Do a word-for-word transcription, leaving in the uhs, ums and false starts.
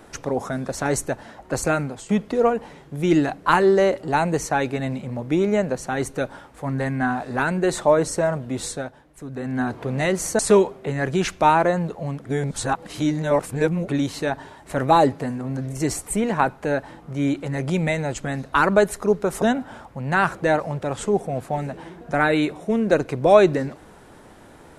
gesprochen. Das heißt, das Land Südtirol will alle landeseigenen Immobilien, das heißt von den Landeshäusern bis zu den Tunnels, so energiesparend und möglich verwalten. Und dieses Ziel hat die Energiemanagement-Arbeitsgruppe von und nach der Untersuchung von dreihundert Gebäuden